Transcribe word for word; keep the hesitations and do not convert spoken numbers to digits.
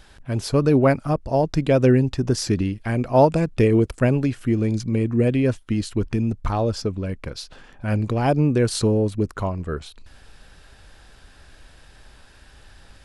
And so they went up all together into the city, and all that day with friendly feelings made ready a feast within the palace of Lycus, and gladdened their souls with converse.